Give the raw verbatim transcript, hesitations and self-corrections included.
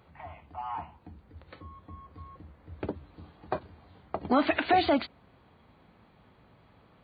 Okay, bye. Well, f- first I'd...